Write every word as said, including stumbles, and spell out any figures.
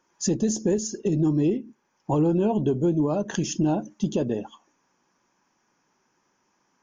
Cette espèce est nommée en l'honneur de Benoît Krishna Tikadhar.